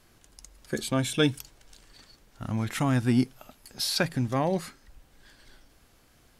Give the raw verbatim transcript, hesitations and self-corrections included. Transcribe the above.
Fits nicely. And we'll try the second valve.